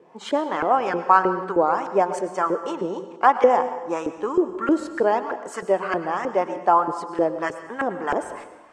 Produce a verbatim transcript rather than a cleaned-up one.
Chanel yang paling tua yang sejauh ini ada, yaitu Blues Creme sederhana dari tahun seribu sembilan ratus enam belas